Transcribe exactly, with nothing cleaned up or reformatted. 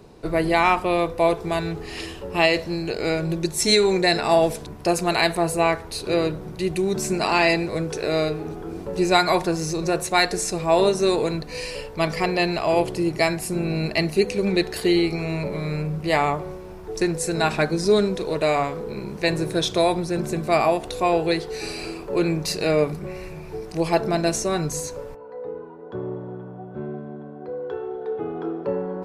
Über Jahre baut man halt eine Beziehung dann auf, dass man einfach sagt, die duzen ein und die sagen auch, das ist unser zweites Zuhause und man kann dann auch die ganzen Entwicklungen mitkriegen. Ja, sind sie nachher gesund oder wenn sie verstorben sind, sind wir auch traurig. Und äh, wo hat man das sonst?